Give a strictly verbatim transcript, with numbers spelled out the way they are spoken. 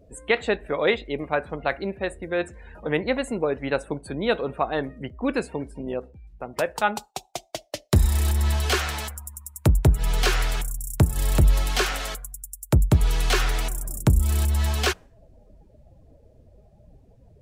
Sketchit für euch, ebenfalls von Plugin-Festivals. Und wenn ihr wissen wollt, wie das funktioniert und vor allem, wie gut es funktioniert, dann bleibt dran.